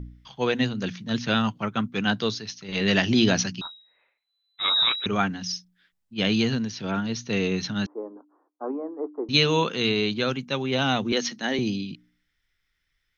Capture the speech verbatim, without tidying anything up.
jóvenes donde al final se van a jugar campeonatos este, de las ligas aquí peruanas. Y ahí es donde se van, este, se van haciendo. Diego, eh, ya ahorita voy a voy a cenar y